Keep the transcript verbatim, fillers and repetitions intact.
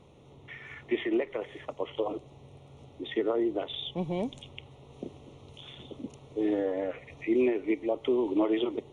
της Ηλέκτρας της Αποστόλ, της ηρωίδας. Mm-hmm. ε, είναι δίπλα του, γνωρίζονται